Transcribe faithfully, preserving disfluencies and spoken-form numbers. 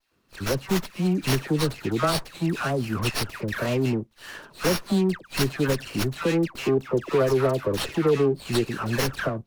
Vlastnictví myslivectví rybářství a jihočeské krajiny. Vlastník myslivectví historik i popularizátor přírody Jiří Andrska.